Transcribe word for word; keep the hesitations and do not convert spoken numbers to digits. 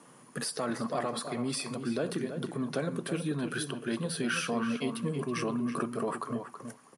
Представленном арабской миссией наблюдатели документально подтверждены преступления, совершенные этими вооруженными группировками.